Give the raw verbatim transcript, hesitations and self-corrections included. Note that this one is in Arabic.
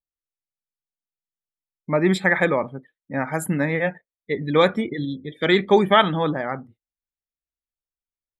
ما دي مش حاجة حلوة على فكرة، يعني حاسس إن هي أ دلوقتي ال الفريق القوي فعلًا هو اللي هيعدّي.